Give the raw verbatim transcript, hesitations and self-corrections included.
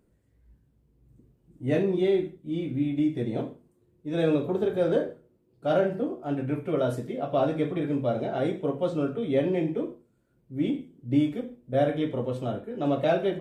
N A E V D தெரியும். இதில் இவங்க கொடுத்துருக்கிறது கரண்ட்டு அண்ட் ட்ரிஃப்ட் வெலாசிட்டி. அப்போ அதுக்கு எப்படி இருக்குன்னு பாருங்கள். I proportional to N into V Dக்கு directly ப்ரொபோஷனாக இருக்குது. நம்ம கால்குலேட்